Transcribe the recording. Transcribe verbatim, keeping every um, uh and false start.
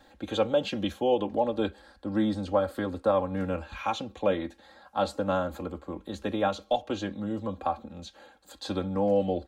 Because I've mentioned before that one of the, the reasons why I feel that Darwin Núñez hasn't played as the nine for Liverpool is that he has opposite movement patterns to the normal